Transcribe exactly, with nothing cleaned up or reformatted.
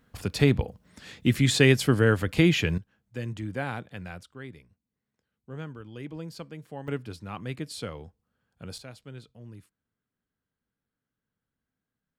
off the table. If you say it's for verification, then do that, and that's grading. Remember, labeling something formative does not make it so. An assessment is only